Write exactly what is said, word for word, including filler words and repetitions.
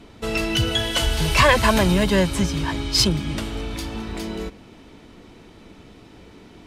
你看着他们，你会觉得自己很幸运。